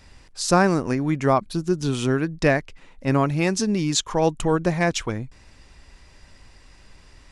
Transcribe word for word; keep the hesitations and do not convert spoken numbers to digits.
Silently, we dropped to the deserted deck and on hands and knees crawled toward the hatchway.